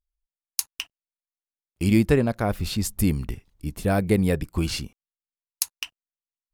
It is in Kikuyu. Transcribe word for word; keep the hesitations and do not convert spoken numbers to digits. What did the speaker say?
Irio itarĩ na kabici steamed itirangenia thikũ ici.